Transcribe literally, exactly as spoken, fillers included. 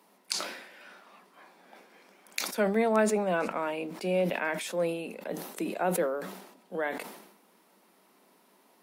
So I'm realizing that I did actually, uh, the other rec